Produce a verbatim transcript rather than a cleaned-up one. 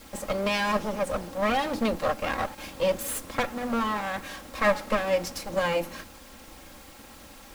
And now he has a brand new book out. It's part memoir, part guide to life.